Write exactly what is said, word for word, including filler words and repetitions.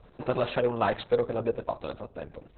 per lasciare un like, spero che l'abbiate fatto nel frattempo.